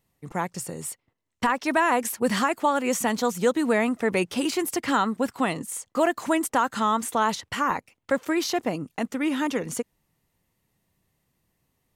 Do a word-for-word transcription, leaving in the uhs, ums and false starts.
practices. Pack your bags with high-quality essentials you'll be wearing for vacations to come with Quince. Go to quince.com slash pack for free shipping and three hundred sixty